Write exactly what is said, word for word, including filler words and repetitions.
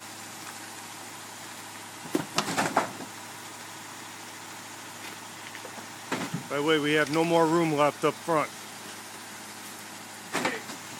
By the way, we have no more room left up front.